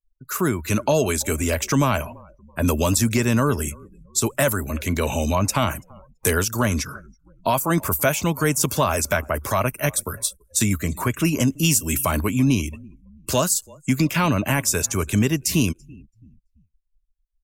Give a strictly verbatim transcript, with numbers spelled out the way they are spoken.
Crew can always go the extra mile, and the ones who get in early so everyone can go home on time. There's Grainger, offering professional-grade supplies backed by product experts so you can quickly and easily find what you need. Plus, you can count on access to a committed team.